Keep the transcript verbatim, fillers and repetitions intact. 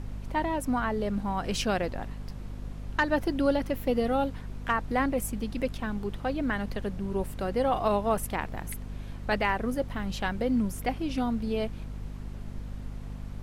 بیشتر از معلم‌ها اشاره دارد. البته دولت فدرال قبلا رسیدگی به کمبودهای مناطق دورافتاده را آغاز کرده است و در روز پنجشنبه نوزدهم ژانویه